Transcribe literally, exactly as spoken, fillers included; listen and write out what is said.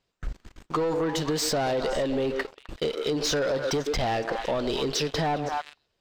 go over to this side and make insert a div tag on the insert tab.